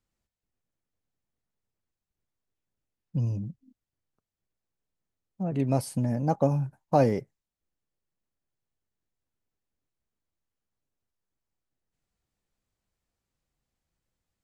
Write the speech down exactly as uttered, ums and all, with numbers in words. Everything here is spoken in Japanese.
うん。ありますね。なんか、はい。